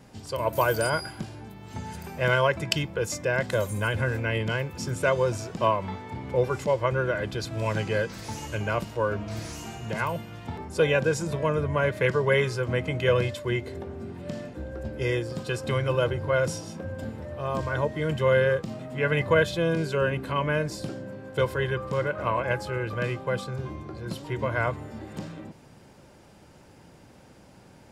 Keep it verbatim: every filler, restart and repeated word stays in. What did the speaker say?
So I'll buy that. And I like to keep a stack of nine hundred ninety-nine. Since that was um, over twelve hundred, I just want to get enough for now. So yeah, this is one of the, my favorite ways of making gil each week, is just doing the levy quests. Um, I hope you enjoy it. If you have any questions or any comments, feel free to put it. I'll answer as many questions as people have.